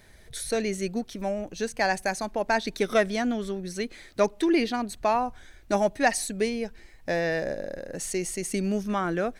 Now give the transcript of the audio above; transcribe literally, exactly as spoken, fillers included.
Tout ça, les égouts qui vont jusqu'à la station de pompage et qui reviennent aux eaux usées. Donc, tous les gens du port n'auront plus à subir euh, ces, ces, ces mouvements-là.